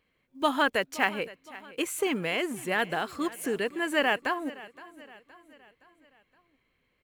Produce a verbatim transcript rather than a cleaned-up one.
بہت اچھا ہے! اس سے میں زیادہ خوبصورت نظر آتا ہوں۔